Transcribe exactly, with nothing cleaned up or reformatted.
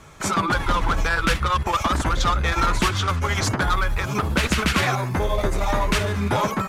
Some liquor with that liquor, put a switch up in a switch up freestyling in the basement. Yeah, boys already know.